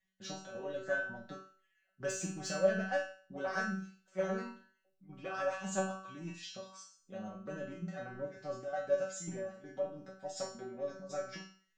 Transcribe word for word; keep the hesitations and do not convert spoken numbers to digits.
شُفت أنا باقول لك فعلًا منطقي، بس المساواة بقى والعدل فعلًا ل على حسب عقلية الشخص، يعني ربنا بيدّي أنا من وجهة نظري ده ده تفسيري، أنا هاخلّيك برضه أنت تفسّر من وجهة نظرك دي، شوف